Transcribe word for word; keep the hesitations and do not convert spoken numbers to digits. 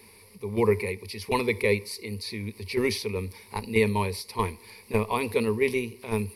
the Water Gate, which is one of the gates into the Jerusalem at Nehemiah's time. Now, I'm going to really um,